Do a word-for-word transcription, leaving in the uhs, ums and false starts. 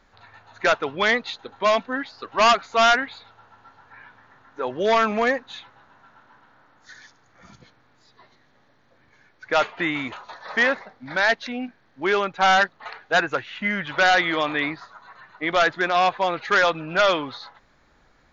It's got the winch, the bumpers, the rock sliders, the Warn winch. It's got the fifth matching wheel and tire. That is a huge value on these. Anybody that's been off on the trail knows